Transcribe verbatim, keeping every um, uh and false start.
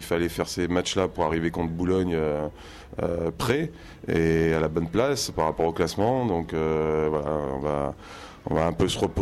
Il fallait faire ces matchs-là pour arriver contre Boulogne euh, euh, prêt et à la bonne place par rapport au classement. Donc euh, voilà, on va, on va un peu se reposer.